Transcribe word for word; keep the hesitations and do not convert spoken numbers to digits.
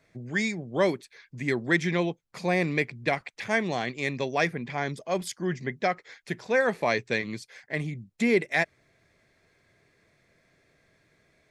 rewrote the original Clan McDuck timeline in the life and times of Scrooge McDuck to clarify things, and he did at